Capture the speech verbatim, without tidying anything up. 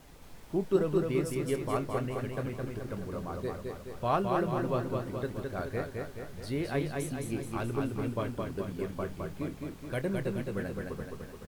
கூட்டுறவு தேசிய பால் பண்ணை கட்டமைப்பு திட்டம் மூலமாக பால்வளம் உருவாக்கும் திட்டத்திற்காக ஜே ஐ ஐ ஏ அலுவல் மேம்பாட்டு உதவி ஏற்பாட்டிற்கு கடன் வழங்கப்படும்.